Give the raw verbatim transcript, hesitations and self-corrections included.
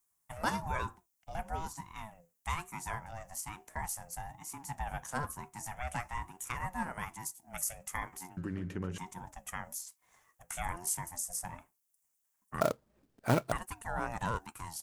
In my world, liberals and bankers aren't really the same person, so it seems a bit of a conflict. Is it right like that in Canada, or am I just mixing terms and bringing too much into what the terms appear on the surface to say? Uh, I, don't, I don't think you're wrong at all, because